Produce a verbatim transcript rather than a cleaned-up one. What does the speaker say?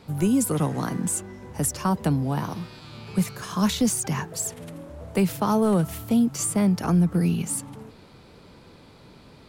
These little ones has taught them well. With cautious steps, they follow a faint scent on the breeze.